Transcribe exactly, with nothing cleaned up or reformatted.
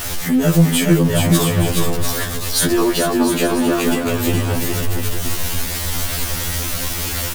Une aventure sous les regards, regards, regards, regards.